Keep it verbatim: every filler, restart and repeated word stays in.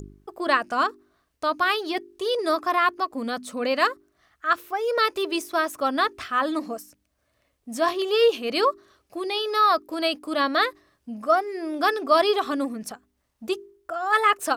कुरा त तपाईँ यति नकारात्मक हुन छोडेर आफैमाथि विश्वास गर्न थाल्नुहोस्। जहिल्यै हेऱ्यो कुनै न कुनै कुरामा गनगन गरिरहनुहुन्छ। दिक्क लाग्छ।